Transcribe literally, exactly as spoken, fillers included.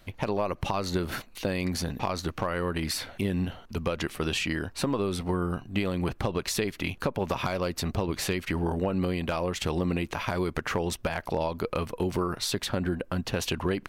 had a lot of positive things and positive priorities in the budget for this year. Some of those were dealing with public safety. A couple of the highlights in public safety were one million dollars to eliminate the Highway Patrol's backlog of over six hundred untested rape